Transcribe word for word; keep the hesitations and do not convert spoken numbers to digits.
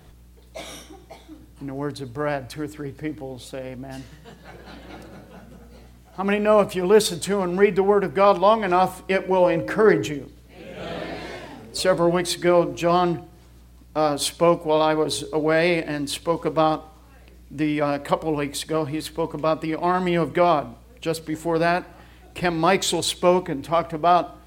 In the words of Brad, two or three people say amen. How many know if you listen to and read the Word of God long enough, it will encourage you? Amen. Several weeks ago, John uh, spoke while I was away and spoke about the, uh, a couple of weeks ago, he spoke about the army of God. Just before that, Ken Mikesell spoke and talked about